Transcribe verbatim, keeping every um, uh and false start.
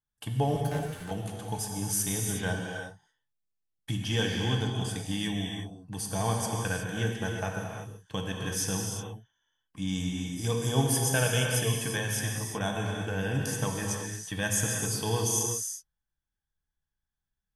Que bom, cara. Que bom que tu conseguiu cedo já pedir ajuda, conseguiu buscar uma psicoterapia, tratar da tua depressão. E eu, eu, sinceramente, se eu tivesse procurado ajuda antes, talvez tivesse essas pessoas